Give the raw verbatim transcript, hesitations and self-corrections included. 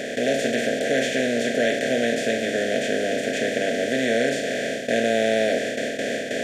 Lots of different questions, great comments. Thank you very much everyone for checking out my videos. And uh,